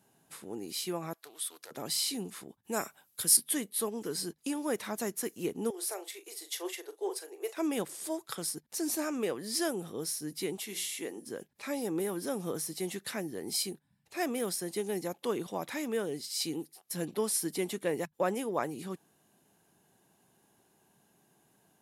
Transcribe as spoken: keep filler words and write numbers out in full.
福，你希望他读书得到幸福，那可是最终的是，因为他在这沿路上去一直求学的过程里面，他没有 focus， 甚至他没有任何时间去选人，他也没有任何时间去看人性，他也没有时间跟人家对话，他也没有行很多时间去跟人家玩一玩以后